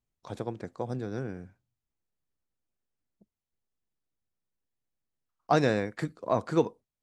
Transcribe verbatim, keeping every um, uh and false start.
가져가면 될까? 환전을. 아니, 아니, 그, 아, 그거,